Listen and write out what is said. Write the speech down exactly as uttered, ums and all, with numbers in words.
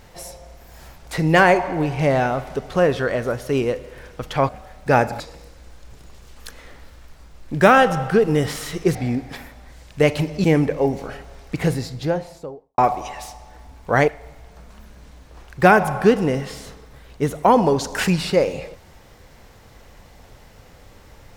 Tonight we have the pleasure, as I said, of talking God's God's goodness is beauty that can be skimmed over because it's just so obvious, right? God's goodness is almost cliche.